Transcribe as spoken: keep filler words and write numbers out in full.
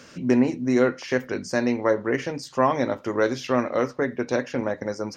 Beneath the Earth shifted, sending vibrations strong enough to register on earthquake detection mechanisms